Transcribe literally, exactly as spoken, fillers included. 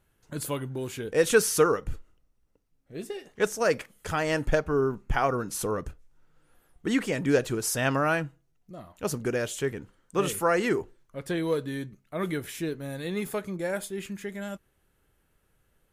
It's fucking bullshit. It's just syrup. Is it? It's like cayenne pepper powder and syrup. But you can't do that to a samurai. No. That's some good-ass chicken. They'll hey, just fry you. I'll tell you what, dude. I don't give a shit, man. Any fucking gas station chicken out